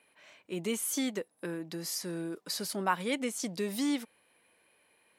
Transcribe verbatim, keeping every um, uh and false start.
et décident euh, de se, se sont mariés, décident de vivre